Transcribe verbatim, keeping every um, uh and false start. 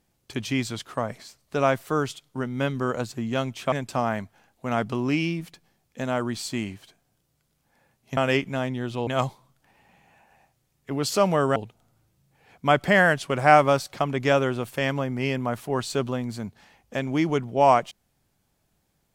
to Jesus Christ that I first remember as a young child in time when I believed and I received. Not eight, nine years old. No. It was somewhere around. My parents would have us come together as a family, me and my four siblings, and, and we would watch